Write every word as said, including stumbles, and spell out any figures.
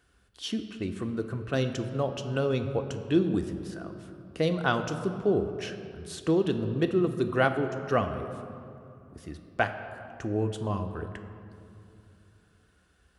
Tutley, from the complaint of not knowing what to do with himself, came out of the porch and stood in the middle of the gravelled drive, with his back towards Margaret.